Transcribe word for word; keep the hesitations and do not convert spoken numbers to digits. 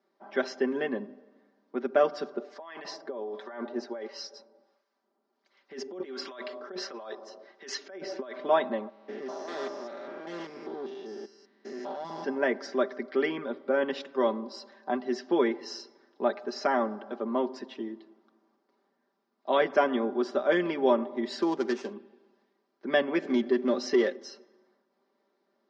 dressed in linen, with a belt of the finest gold round his waist. His body was like chrysolite, his face like lightning, his arms and legs like the gleam of burnished bronze, and his voice like the sound of a multitude. I, Daniel, was the only one who saw the vision. The men with me did not see it.